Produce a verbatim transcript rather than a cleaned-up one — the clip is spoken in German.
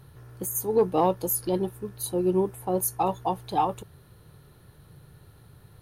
ist so gebaut, dass kleine Flugzeuge notfalls auch auf der Autobahn